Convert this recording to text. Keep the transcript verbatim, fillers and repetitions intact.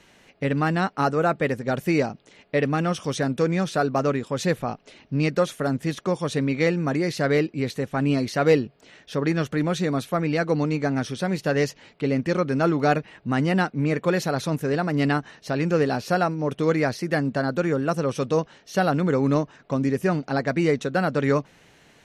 Hermana Adora Pérez García. Hermanos José Antonio, Salvador y Josefa. Nietos Francisco, José Miguel, María Isabel y Estefanía Isabel. Sobrinos, primos y demás familia comunican a sus amistades que el entierro tendrá lugar mañana miércoles a las once de la mañana, saliendo de la sala mortuoria sita en Tanatorio Lázaro Soto, sala número uno, con dirección a la capilla y tanatorio,